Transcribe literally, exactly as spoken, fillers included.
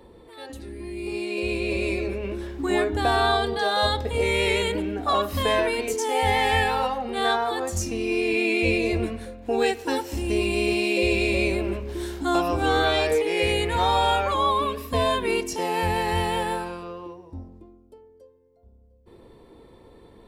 A dream, we're bound up in a fairy tale, now a team with a theme of writing our own fairy tale.